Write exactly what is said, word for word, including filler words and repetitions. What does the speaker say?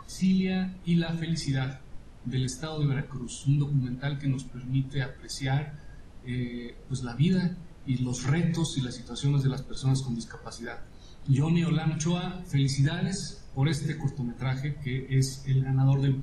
Cilia y la felicidad del estado de Veracruz, un documental que nos permite apreciar eh, pues la vida y los retos y las situaciones de las personas con discapacidad. Johnny Olam Ochoa, felicidades por este cortometraje que es el ganador del